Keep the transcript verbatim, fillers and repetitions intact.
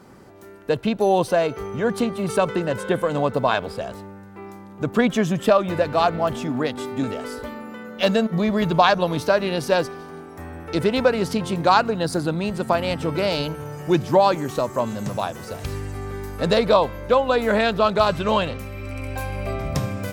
that people will say, you're teaching something that's different than what the Bible says. The preachers who tell you that God wants you rich do this. And then we read the Bible and we study and it says, if anybody is teaching godliness as a means of financial gain, withdraw yourself from them, the Bible says. And they go, don't lay your hands on God's anointed.